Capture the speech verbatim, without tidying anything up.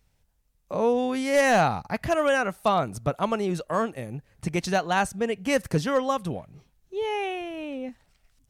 Oh yeah, I kind of ran out of funds, but I'm going to use EarnIn to get you that last minute gift because you're a loved one. Yay!